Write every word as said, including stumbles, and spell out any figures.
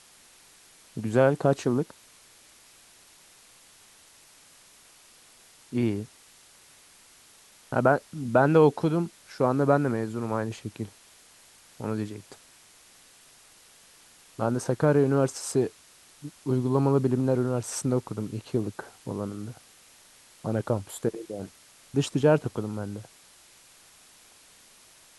Güzel, kaç yıllık? İyi. Ha, ben ben de okudum. Şu anda ben de mezunum aynı şekil. Onu diyecektim. Ben de Sakarya Üniversitesi Uygulamalı Bilimler Üniversitesi'nde okudum. iki yıllık olanında. Ana kampüste yani. Dış ticaret okudum ben de.